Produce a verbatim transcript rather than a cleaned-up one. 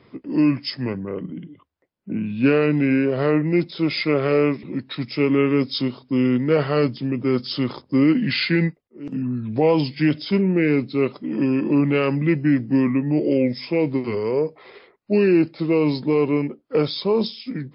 ölçməməliyik. Yəni, hər neçə şəhər küçələrə çıxdı, nə həcmidə çıxdı, işin vazgeçilməyəcək önəmli bir bölümü olsa da, bu etirazların əsas